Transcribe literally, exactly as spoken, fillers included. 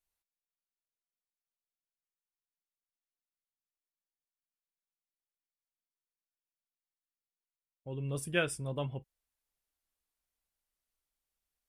Oğlum nasıl gelsin adam hap...